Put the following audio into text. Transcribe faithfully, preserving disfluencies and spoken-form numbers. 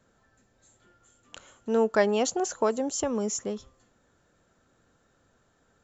ну конечно сходимся мыслей